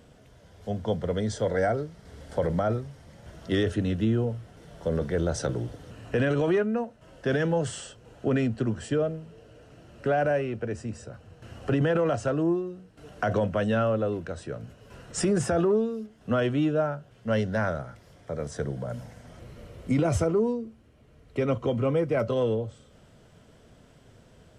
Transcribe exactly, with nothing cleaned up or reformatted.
Un compromiso real, formal y definitivo con lo que es la salud. En el gobierno tenemos una instrucción clara y precisa. Primero la salud, acompañado de la educación. Sin salud no hay vida, no hay nada para el ser humano. Y la salud que nos compromete a todos